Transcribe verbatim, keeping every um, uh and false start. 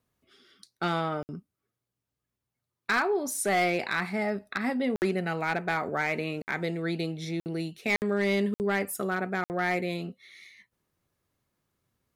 Um, I will say I have I have been reading a lot about writing. I've been reading Julie Cameron, who writes a lot about writing.